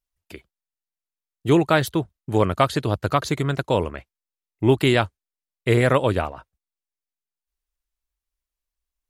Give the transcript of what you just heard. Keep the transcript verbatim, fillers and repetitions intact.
Kaikki. Julkaistu vuonna kaksituhattakaksikymmentäkolme. Lukija Eero Ojala.